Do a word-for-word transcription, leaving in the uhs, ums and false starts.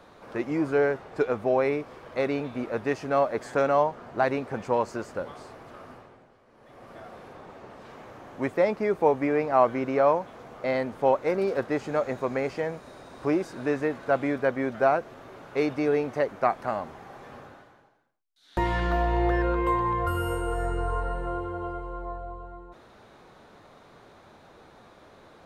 the user to avoid adding the additional external lighting control systems. We thank you for viewing our video, and for any additional information, please visit w w w dot a dealing tech dot com.